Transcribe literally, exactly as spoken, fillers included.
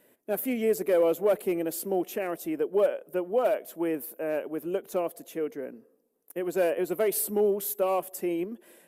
Now, a few years ago, I was working in a small charity that, wor- that worked with, uh, with looked after children. It was, a, it was a very small staff team,